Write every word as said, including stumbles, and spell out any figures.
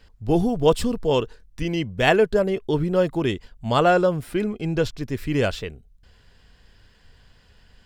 বহু বছর পর তিনি ব্যালেটানে অভিনয় করে মালয়ালম ফিল্ম ইন্ডাস্ট্রিতে ফিরে আসেন।